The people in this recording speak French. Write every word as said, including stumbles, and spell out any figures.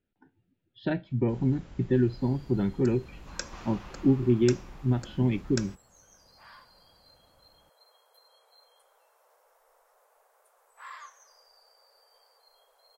Chaque borne était le centre d'un colloque entre ouvriers, marchands et commis.